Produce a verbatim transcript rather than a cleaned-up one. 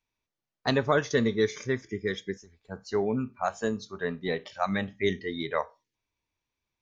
Eine vollständige schriftliche Spezifikation passend zu den Diagrammen fehlte jedoch.